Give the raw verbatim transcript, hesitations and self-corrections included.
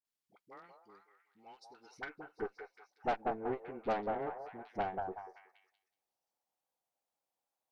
Apparently, most of the sentences have been written by notes and scientists.